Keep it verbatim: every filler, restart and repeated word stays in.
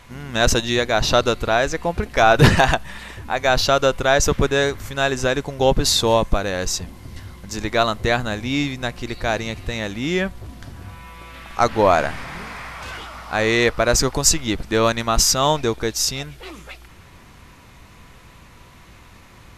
Hum, essa de agachado atrás é complicada. Agachado atrás pra eu poder finalizar ele com um golpe só, parece. Vou desligar a lanterna ali, naquele carinha que tem ali. Agora. Aê, parece que eu consegui. Deu animação, deu cutscene.